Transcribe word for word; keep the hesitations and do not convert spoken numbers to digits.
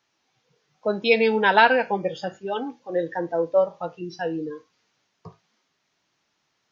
Contiene una larga conversación con el cantautor Joaquín Sabina.